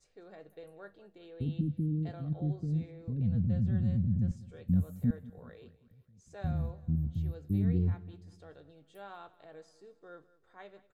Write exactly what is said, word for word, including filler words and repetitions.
who had been working daily at an old zoo in a deserted district of a territory. So she was very happy to start a new job at a super private